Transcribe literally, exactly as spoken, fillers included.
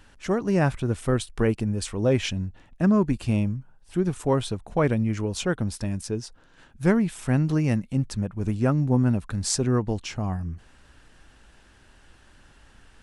Shortly after the first break in this relation, Emo became, through the force of quite unusual circumstances, very friendly and intimate with a young woman of considerable charm.